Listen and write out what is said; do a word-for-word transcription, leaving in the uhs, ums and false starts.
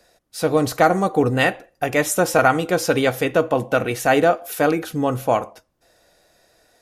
Segons Carme Cornet, aquesta ceràmica seria feta pel terrissaire Fèlix Montfort.